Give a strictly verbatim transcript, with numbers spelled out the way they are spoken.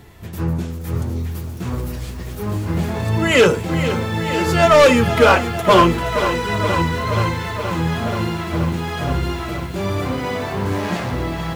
Really? Is that all you've got, punk?